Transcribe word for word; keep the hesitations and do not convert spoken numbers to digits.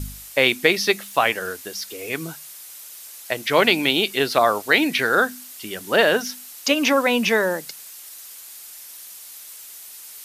a basic fighter this game. And joining me is our ranger, D M Liz. Danger Ranger!